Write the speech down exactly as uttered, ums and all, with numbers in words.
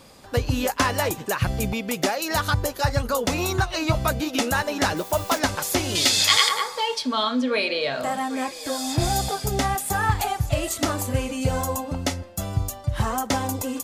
Ay iaalay, lahat ibibigay, lahat ay kayang gawin ng iyong pagiging nanay, lalo pang palakasin. F H Moms Radio. Tara na tumutok na sa F H Moms Radio. Habang